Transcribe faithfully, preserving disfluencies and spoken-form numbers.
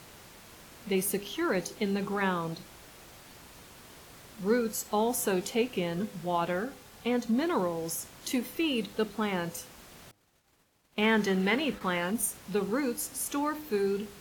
They secure it in the ground. Roots also take in water and minerals to feed the plant. And in many plants, the roots store food